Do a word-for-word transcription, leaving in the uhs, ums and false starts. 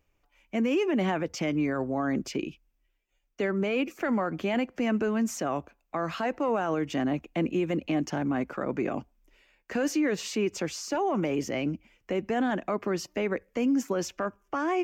And they even have a ten-year warranty. They're made from organic bamboo and silk, are hypoallergenic, and even antimicrobial. Cozy Earth sheets are so amazing, they've been on Oprah's favorite things list for five